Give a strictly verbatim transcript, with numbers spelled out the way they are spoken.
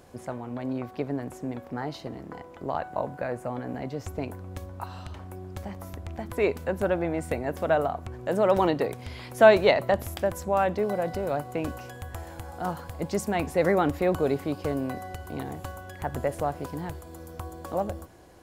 Someone, when you've given them some information and that light bulb goes on and they just think, oh, that's, that's it, that's what I've been missing, that's what I love, that's what I want to do. So yeah, that's, that's why I do what I do. I think oh, it just makes everyone feel good if you can, you know, have the best life you can have. I love it.